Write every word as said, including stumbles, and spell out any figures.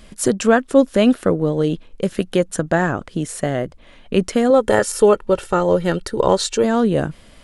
"It's a dreadful thing for Willie if it gets about," he said. "A tale of that sort would follow him to Australia."